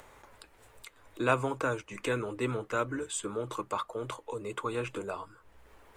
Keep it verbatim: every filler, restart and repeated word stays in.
L'avantage du canon démontable se montre par contre au nettoyage de l'arme.